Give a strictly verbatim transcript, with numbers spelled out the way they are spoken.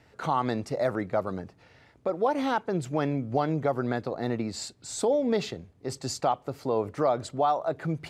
common to every government. But what happens when one governmental entity's sole mission is to stop the flow of drugs while a competing